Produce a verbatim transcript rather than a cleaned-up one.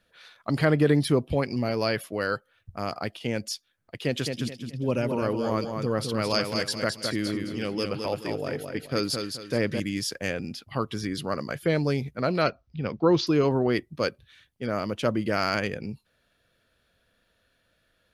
I'm kind of getting to a point in my life where uh, I can't I can't just, can't just, just eat whatever, whatever I want, I want the rest the of my life and expect, expect to, to you know, live a healthy, healthy life, life because, because diabetes and heart disease run in my family. And I'm not, you know, grossly overweight, but, you know, I'm a chubby guy and